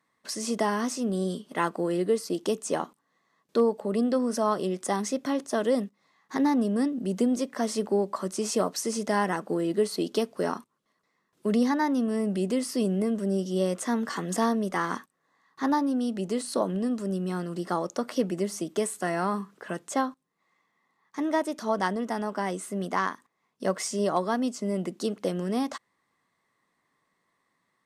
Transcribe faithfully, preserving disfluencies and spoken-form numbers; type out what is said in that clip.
없으시다 하시니 라고 읽을 수 있겠지요. 또 고린도후서 일 장 십팔 절은 하나님은 믿음직하시고 거짓이 없으시다 라고 읽을 수 있겠고요. 우리 하나님은 믿을 수 있는 분이기에 참 감사합니다. 하나님이 믿을 수 없는 분이면 우리가 어떻게 믿을 수 있겠어요? 그렇죠? 한 가지 더 나눌 단어가 있습니다. 역시 어감이 주는 느낌 때문에